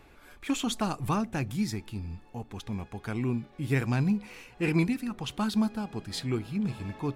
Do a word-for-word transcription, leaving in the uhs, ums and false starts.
Πιο σωστά, Βάλτα Γκίζεκιν, όπως τον αποκαλούν οι Γερμανοί, ερμηνεύει αποσπάσματα από τη συλλογή με γενικό